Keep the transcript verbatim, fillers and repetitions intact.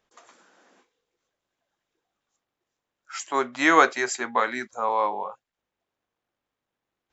что делать если болит голова